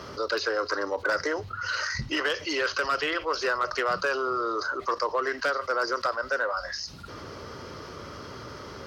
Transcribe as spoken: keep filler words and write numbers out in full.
tot això ja ho tenim operatiu. I bé, i este matí doncs, ja hem activat el, el protocol intern de l'Ajuntament de Nevades.